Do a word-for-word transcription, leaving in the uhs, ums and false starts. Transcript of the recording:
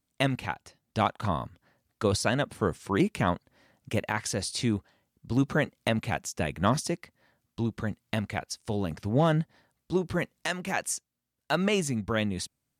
M C A T dot com. Go sign up for a free account, get access to Blueprint MCAT's Diagnostic, Blueprint MCAT's Full-Length one, Blueprint MCAT's amazing brand new